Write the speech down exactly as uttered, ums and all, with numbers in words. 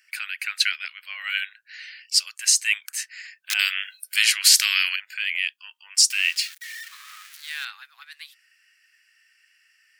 kind of counteract that with our own sort of distinct um, visual style in putting it on, on stage. Yeah, I've, I've been thinking